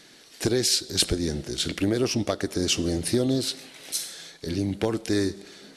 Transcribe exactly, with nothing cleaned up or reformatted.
tres expedientes. El primero es un paquete de subvenciones. El importe